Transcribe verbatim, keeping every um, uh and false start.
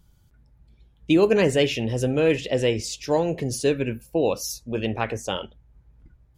The organisation has emerged as a strong conservative force within Pakistan.